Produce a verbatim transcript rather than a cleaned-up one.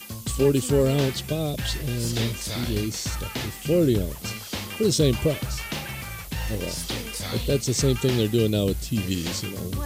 forty-four ounce pops, and uh, C J's stuck with forty ounce for the same price. Oh well, but that's the same thing they're doing now with T Vs, you know.